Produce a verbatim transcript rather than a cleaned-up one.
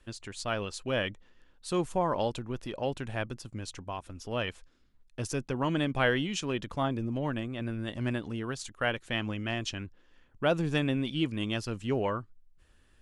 Mister Silas Wegg, so far altered with the altered habits of Mister Boffin's life, as that the Roman Empire usually declined in the morning and in the eminently aristocratic family mansion, rather than in the evening as of yore.